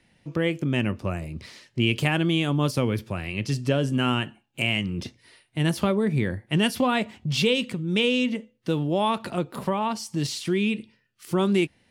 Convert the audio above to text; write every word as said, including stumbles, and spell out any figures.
break, the men are playing. The academy almost always playing. It just does not end. And that's why we're here. And that's why Jake made the walk across the street from the